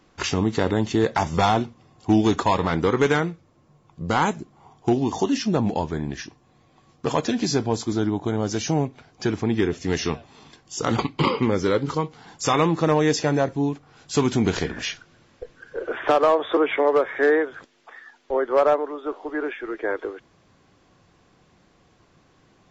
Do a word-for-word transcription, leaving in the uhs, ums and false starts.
پیشنهاد کردن که اول حقوق کارمندا رو بدن، بعد حقوق خودشون و معاونینشون. به خاطر اینکه سپاسگزاری بکنیم ازشون تلفنی گرفتیمشون. سلام، معذرت میخوام. سلام میکنم آقای اسکندرپور، صبحتون بخیر باشه. سلام، صبح شما بخیر. امیدوارم روز خوبی رو شروع کرده باشید.